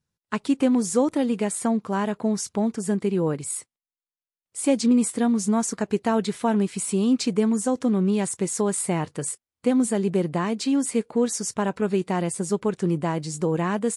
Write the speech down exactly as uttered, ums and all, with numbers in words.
Aqui temos outra ligação clara com os pontos anteriores. Se administramos nosso capital de forma eficiente e demos autonomia às pessoas certas, temos a liberdade e os recursos para aproveitar essas oportunidades douradas